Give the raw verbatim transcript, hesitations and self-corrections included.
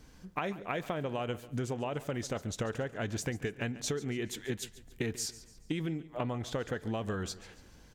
I, I find a lot of, there's a lot of funny stuff in Star Trek. I just think that, and certainly it's, it's, it's, even among Star Trek lovers,